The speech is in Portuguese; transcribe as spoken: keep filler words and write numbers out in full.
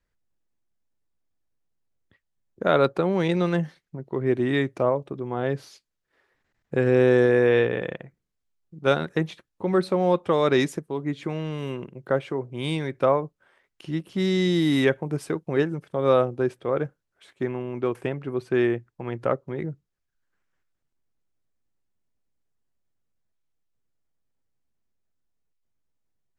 Cara, tamo indo, né? Na correria e tal, tudo mais. É... da- A gente conversou uma outra hora aí, você falou que tinha um, um cachorrinho e tal. O que que aconteceu com ele no final da, da história? Acho que não deu tempo de você comentar comigo.